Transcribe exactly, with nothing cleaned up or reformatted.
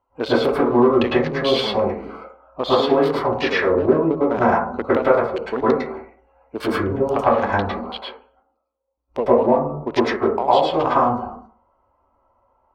as if it were a dangerous slave, a slave from which a really good man could benefit greatly if he knew how to handle it, but one which could also harm him.